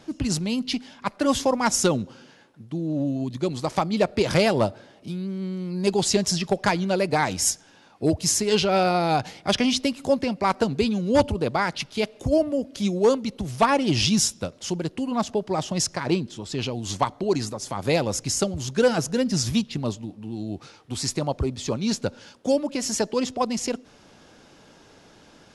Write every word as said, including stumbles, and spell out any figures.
simplesmente a transformação do, digamos, da família Perrella em negociantes de cocaína legais. Ou que seja... Acho que a gente tem que contemplar também um outro debate, que é como que o âmbito varejista, sobretudo nas populações carentes, ou seja, os vapores das favelas, que são os, as grandes vítimas do, do, do sistema proibicionista, como que esses setores podem ser